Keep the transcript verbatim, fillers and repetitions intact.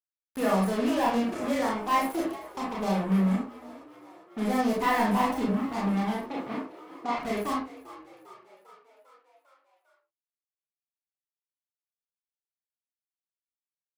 kiểu giống như là mình tự nhiên làm vai phụ trong cuộc đời của mình ấy. Thế ra người ta làm vai chính và mình làm vai phụ ấy. Bạn thấy sao?